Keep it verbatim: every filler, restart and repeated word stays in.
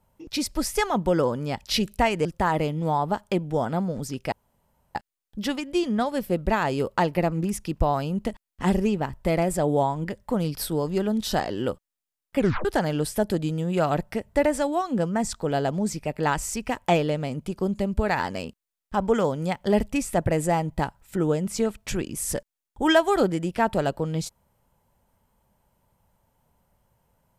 Ci spostiamo a Bologna, città edeltare nuova e buona musica. Giovedì nove febbraio al Gran Whisky Point arriva Teresa Wong con il suo violoncello. Cresciuta nello stato di New York, Teresa Wong mescola la musica classica a elementi contemporanei. A Bologna l'artista presenta Fluency of Trees, un lavoro dedicato alla connessione